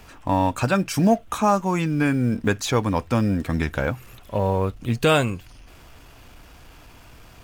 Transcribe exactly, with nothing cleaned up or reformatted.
어, 가장 주목하고 있는 매치업은 어떤 경기일까요? 어, 일단